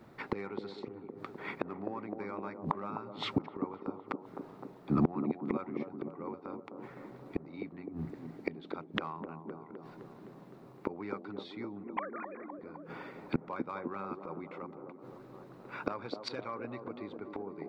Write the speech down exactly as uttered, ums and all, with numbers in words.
They are as asleep. In the morning they are like grass which groweth up. In the morning it flourisheth and groweth up. In the evening it is cut down and withereth. For we are consumed, and by thy wrath are we troubled. Thou hast set our iniquities before thee,